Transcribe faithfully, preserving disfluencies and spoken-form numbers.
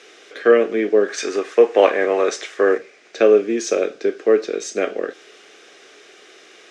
Currently works as a football analyst for Televisa Deportes network.